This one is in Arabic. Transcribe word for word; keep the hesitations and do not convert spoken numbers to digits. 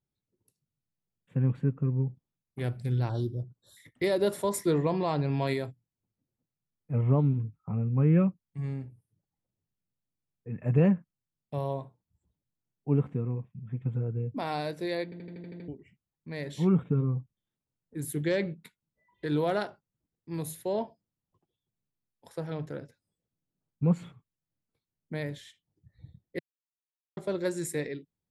ثاني أكسيد الكربون. يا ابن اللعيبة. ايه أداة فصل الرملة عن المية؟ الرمل عن المية. مم. الأداة. اه. قول اختيارات، في كذا أداة. ما تيجي. ماشي. قول اختيارات. الزجاج، الورق، مصفاة. اختار حاجة من ثلاثة. مصر. ماشي. عارفة الغاز سائل.